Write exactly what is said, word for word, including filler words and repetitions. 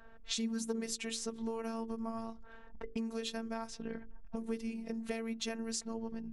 She was the mistress of Lord Albemarle, the English ambassador, a witty and very generous nobleman.